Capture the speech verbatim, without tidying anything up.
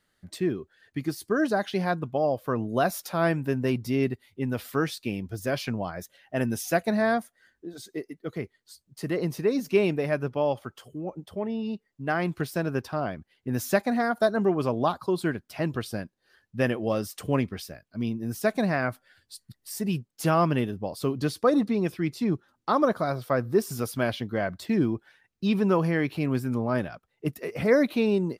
too, because Spurs actually had the ball for less time than they did in the first game possession wise, and in the second half, it, it, okay, today in today's game they had the ball for twenty-nine percent of the time. In the second half, that number was a lot closer to ten percent than it was twenty percent. I mean, in the second half, City dominated the ball. So despite it being a three two, I'm going to classify this as a smash and grab too, even though Harry Kane was in the lineup. It, it Harry Kane